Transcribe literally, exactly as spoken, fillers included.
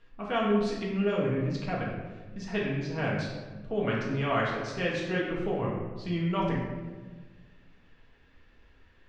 I found him sitting alone in his cabin, his head in his hands, tormenting the eyes that stared straight before him, seeing nothing.